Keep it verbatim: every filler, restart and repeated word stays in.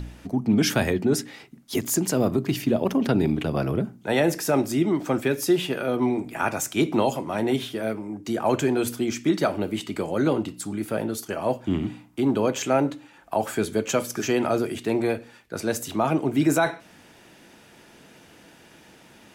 guten Mischverhältnis. Jetzt sind es aber wirklich viele Autounternehmen mittlerweile, oder? Naja, insgesamt sieben von vierzig. Ähm, ja, das geht noch, meine ich. Ähm, die Autoindustrie spielt ja auch eine wichtige Rolle und die Zulieferindustrie auch mhm. in Deutschland, auch fürs Wirtschaftsgeschehen. Also ich denke, das lässt sich machen. Und wie gesagt,